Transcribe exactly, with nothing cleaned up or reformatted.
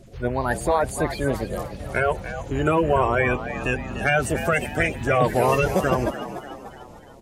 than when I saw it six years ago. Well, you know why. It, it has a fresh paint job on it from